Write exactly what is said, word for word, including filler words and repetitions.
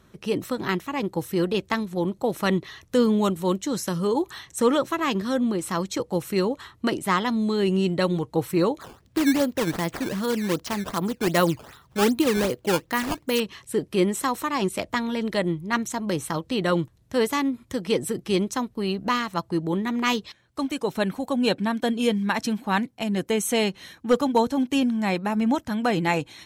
thực hiện phương án phát hành cổ phiếu để tăng vốn cổ phần từ nguồn vốn chủ sở hữu. Số lượng phát hành hơn mười sáu triệu cổ phiếu, mệnh giá là mười nghìn đồng một cổ phiếu, tương đương tổng giá trị hơn một trăm sáu mươi tỷ đồng. Vốn điều lệ của ca hát bê dự kiến sau phát hành sẽ tăng lên gần năm trăm bảy mươi sáu tỷ đồng. Thời gian thực hiện dự kiến trong quý ba và quý bốn năm nay. Công ty cổ phần khu công nghiệp Nam Tân Yên, mã chứng khoán en tê xê, vừa công bố thông tin ngày ba mươi mốt tháng bảy này